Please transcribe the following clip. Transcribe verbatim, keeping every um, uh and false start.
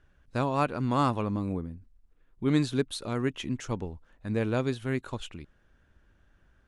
Thou art a marvel among women. Women's lips are rich in trouble, and their love is very costly.